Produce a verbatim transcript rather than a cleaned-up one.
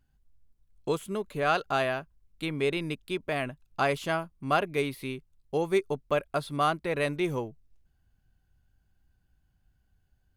ਉਸ ਨੂੰ ਖਿਆਲ ਆਇਆ ਕਿ ਮੇਰੀ ਨਿੱਕੀ ਭੈਣ ਆਇਸ਼ਾਂ ਮਰ ਗਈ ਸੀ, ਉਹ ਵੀ ਉੱਪਰ ਅਸਮਾਨ ਤੇ ਰਹਿੰਦੀ ਹੋਊ.